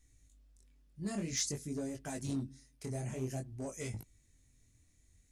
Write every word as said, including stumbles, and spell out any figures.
نه ریش سفیدای قدیم که در حقیقت با